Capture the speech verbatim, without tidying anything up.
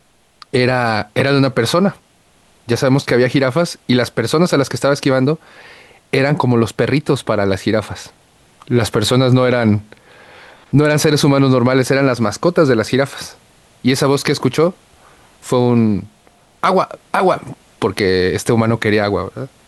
era, era de una persona. Ya sabemos que había jirafas y las personas a las que estaba esquivando eran como los perritos para las jirafas. Las personas no eran, no eran seres humanos normales, eran las mascotas de las jirafas. Y esa voz que escuchó fue un agua, agua, porque este humano quería agua, ¿verdad?